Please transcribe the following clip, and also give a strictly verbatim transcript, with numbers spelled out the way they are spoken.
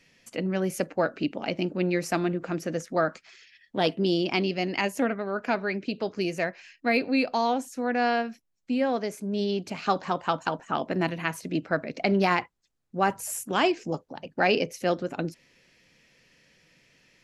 and really support people. I think when you're someone who comes to this work like me, and even as sort of a recovering people pleaser, right? We all sort of feel this need to help, help, help, help, help, and that it has to be perfect. And yet what's life look like, right? It's filled with uncertainty.